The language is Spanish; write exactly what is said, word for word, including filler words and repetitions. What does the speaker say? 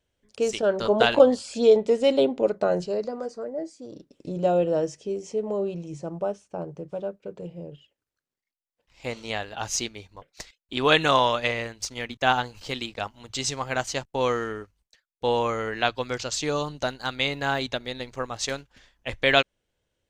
que Sí, son como total. conscientes de la importancia del Amazonas y, y la verdad es que se movilizan bastante para proteger. Genial, así mismo. Y bueno, eh, señorita Angélica, muchísimas gracias por, por la conversación tan amena y también la información. Espero